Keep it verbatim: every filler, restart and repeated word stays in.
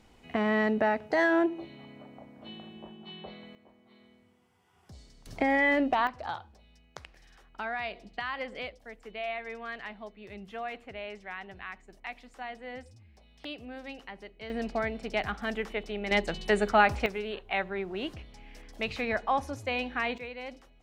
and back down, and back up. All right, that is it for today, everyone. I hope you enjoyed today's random acts of exercises. Keep moving, as it is important to get one hundred fifty minutes of physical activity every week. Make sure you're also staying hydrated.